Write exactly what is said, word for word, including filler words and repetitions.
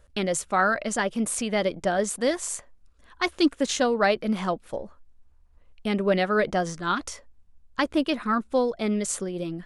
And as far as I can see that it does this, I think the show right and helpful. And whenever it does not, I think it harmful and misleading.